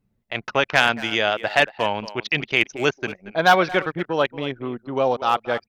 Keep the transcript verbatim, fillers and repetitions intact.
and click on the uh, the headphones, which indicates listening. And that was good for people like me who do well with objects